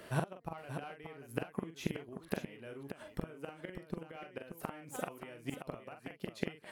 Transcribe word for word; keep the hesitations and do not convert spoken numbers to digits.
هغه په اړه دا ډېر زده کړو چې غوښتنې لرو په ځانګړې توګه د ساينس او ریاضي په برخه کې چې